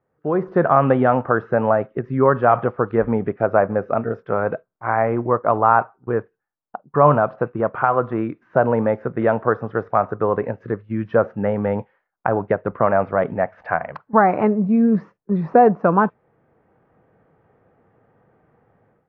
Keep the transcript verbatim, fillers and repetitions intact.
foisted on the young person, like, it's your job to forgive me because I've misunderstood. I work a lot with grown-ups that the apology suddenly makes it the young person's responsibility instead of you just naming, I will get the pronouns right next time. Right, and you, you said so much.